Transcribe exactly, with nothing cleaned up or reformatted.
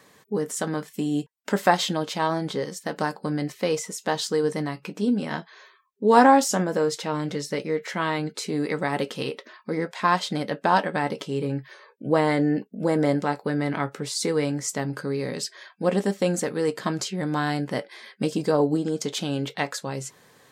with some of the professional challenges that Black women face, especially within academia. What are some of those challenges that you're trying to eradicate or you're passionate about eradicating when women, Black women, are pursuing STEM careers? What are the things that really come to your mind that make you go, we need to change X, Y, Z?